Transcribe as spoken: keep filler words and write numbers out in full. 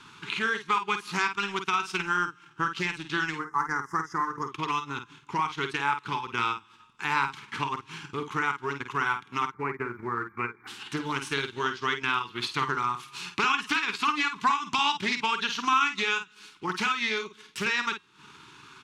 Curious about what's happening with us and her her cancer journey. I got a fresh article I put on the Crossroads app called uh, app called "Oh Crap, We're in the Crap." Not quite those words, but didn't want to say those words right now as we start off. But I want to tell you, if some of you have a problem with bald people, just remind you or tell you today I'm a